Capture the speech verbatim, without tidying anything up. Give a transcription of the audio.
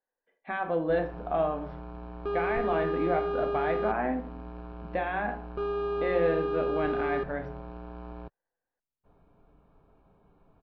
have a list of guidelines that you have to abide by, that is when I first